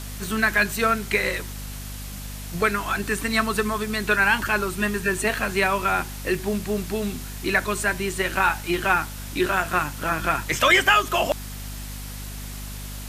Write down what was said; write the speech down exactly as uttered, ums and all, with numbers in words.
Es una canción que, bueno, antes teníamos el Movimiento Naranja, los memes del Cejas, y ahora el pum pum pum, y la cosa dice ra, y ra, y ra, ra, ra, ra. ¡Estoy hasta los cojones!